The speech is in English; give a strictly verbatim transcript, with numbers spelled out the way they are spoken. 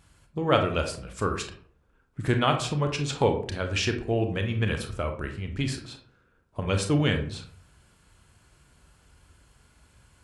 though rather less than at first. We could not so much as hope to have the ship hold many minutes without breaking in pieces, unless the winds,